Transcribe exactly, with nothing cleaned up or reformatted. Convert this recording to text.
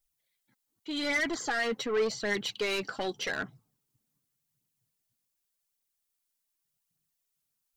Pierre decided to research gay culture.